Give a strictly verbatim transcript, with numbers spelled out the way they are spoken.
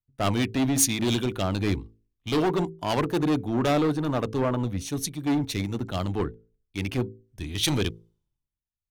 Tamil T V സീരിയലുകൾ കാണുകയും ലോകം അവർക്കെതിരെ ഗൂഢാലോചന നടത്തുവാണെന്ന് വിശ്വസിക്കുകയും ചെയ്യുന്നത് കാണുമ്പോൾ എനിക്ക് ദേഷ്യം വരും.